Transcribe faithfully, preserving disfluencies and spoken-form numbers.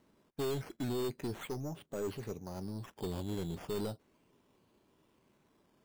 pues lo de que somos países hermanos, Colombia y Venezuela,